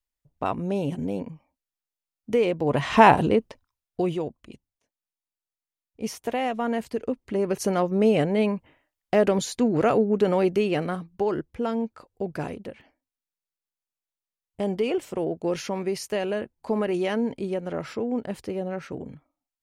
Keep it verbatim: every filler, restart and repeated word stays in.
mening. Det är både härligt och jobbigt. I strävan efter upplevelsen av mening är de stora orden och idéerna bollplank och guider. En del frågor som vi ställer kommer igen i generation efter generation.